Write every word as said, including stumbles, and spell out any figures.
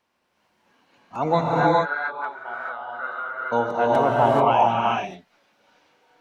I'm going to go. I never thought why.